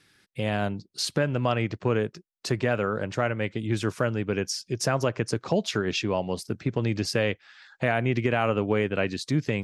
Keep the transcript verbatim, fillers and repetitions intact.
and spend the money to put it together and try to make it user-friendly. But it's it sounds like it's a culture issue almost, that people need to say, hey, I need to get out of the way that I just do things